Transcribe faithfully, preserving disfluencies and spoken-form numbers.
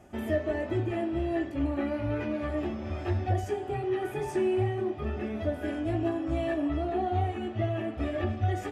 Sabado de amor môi, có sẽ đem là sẽ chiều, có thể nhắm mong nhớ môi.